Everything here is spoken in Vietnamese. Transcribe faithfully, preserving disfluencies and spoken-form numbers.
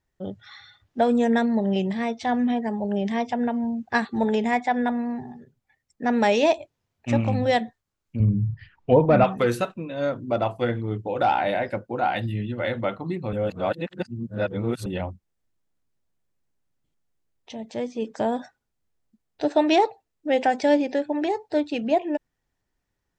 đâu như năm một nghìn hai trăm hay là một nghìn hai trăm năm à một nghìn hai trăm năm năm mấy ấy, Ừ. trước công nguyên. Ừ. Ủa bà đọc Ừ. về sách ờ, bà đọc về người cổ đại, Ai Cập cổ đại nhiều như vậy, bà có biết hồi nhỏ nhất là người gì không? Trò chơi gì cơ? Tôi không biết. Về trò chơi thì tôi không biết, tôi chỉ biết